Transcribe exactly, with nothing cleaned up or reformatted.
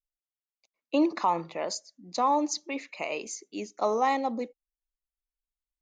In contrast, Dawn's briefcase is alienably